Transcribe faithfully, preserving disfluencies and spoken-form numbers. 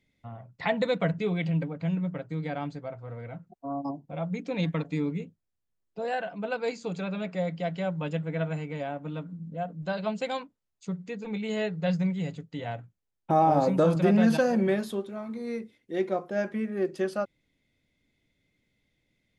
हाँ ठंड में पड़ती होगी, ठंड ठंड में पड़ती होगी आराम से बर्फ वगैरह, हाँ। पर अभी तो नहीं पड़ती होगी। तो यार मतलब वही सोच रहा था मैं, क्या क्या क्या बजट वगैरह रहेगा यार, मतलब यार द, कम से कम छुट्टी तो मिली है, दस दिन की है छुट्टी यार। और उसी हाँ, में दस सोच रहा दिन था में से जाऊँ। मैं सोच रहा हूँ कि एक हफ्ता या फिर छः सात